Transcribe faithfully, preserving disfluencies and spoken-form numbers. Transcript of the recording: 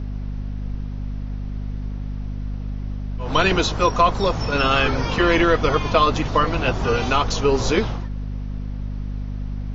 My name is Phil Cockcliffe, and I'm curator of the herpetology department at the Knoxville Zoo.